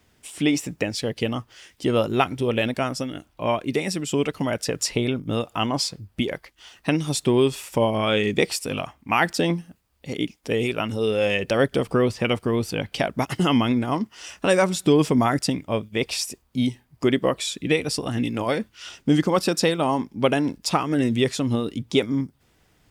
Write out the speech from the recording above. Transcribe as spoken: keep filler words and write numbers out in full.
fleste danskere kender. De har været langt ud af landegrænserne, og i dagens episode, der kommer jeg til at tale med Anders Birk. Han har stået for øh, vækst eller marketing. Helt, helt han hed uh, Director of Growth, Head of Growth, ja, kært barn og mange navne. Han har i hvert fald stået for marketing og vækst i Goodiebox. I dag der sidder han i Nøje, men vi kommer til at tale om, hvordan tager man en virksomhed igennem